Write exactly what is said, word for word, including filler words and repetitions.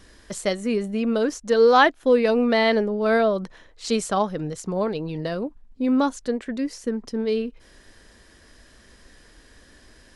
Says he is the most delightful young man in the world. She saw him this morning, you know. You must introduce him to me.